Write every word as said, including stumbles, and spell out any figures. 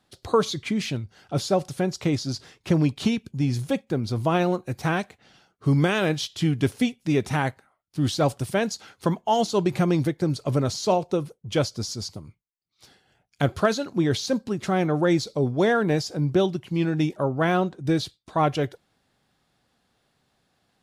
persecution of self-defense cases can we keep these victims of violent attack who managed to defeat the attack through self-defense from also becoming victims of an assaultive justice system. At present, we are simply trying to raise awareness and build a community around this project.